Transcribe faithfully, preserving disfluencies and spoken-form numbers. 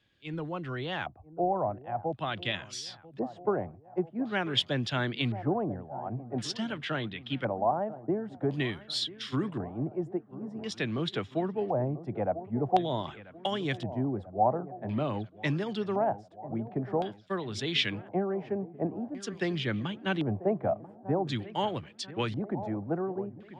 in the Wondery app or on Apple Podcasts. This spring, if you'd rather spend time enjoying your lawn instead of trying to keep it alive, there's good news. TruGreen is the easiest and most affordable way to get a beautiful lawn. All you have to do is water and mow, and they'll do the rest. Weed control, fertilization, aeration, and even some things you might not even think of. They'll do all of it. Well, you could do literally